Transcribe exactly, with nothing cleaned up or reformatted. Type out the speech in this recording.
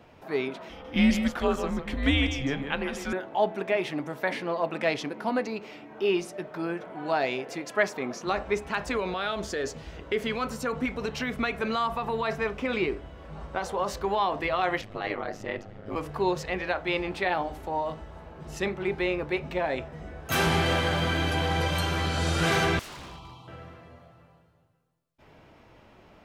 is because I'm a comedian and it's an obligation, a professional obligation. But comedy is a good way to express things. Like this tattoo on my arm says, if you want to tell people the truth, make them laugh, otherwise they'll kill you. That's what Oscar Wilde, the Irish playwright, said, who of course ended up being in jail for simply being a bit gay.